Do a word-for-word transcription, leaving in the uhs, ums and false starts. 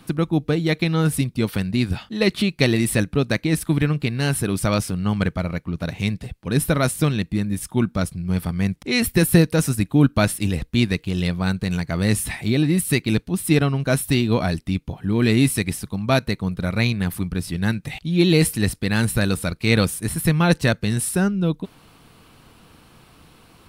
se preocupe ya que no se sintió ofendido. La chica le dice al prota que descubrieron que Nasser usaba su nombre para reclutar gente. Por esta razón le piden disculpas nuevamente. Este acepta sus disculpas y les pide que levanten la cabeza. Ella le dice que le pusieron un castigo al tipo. Luego le dice que su combate contra Reina fue impresionante y él es la esperanza de los arqueros. Ese se marcha pensando con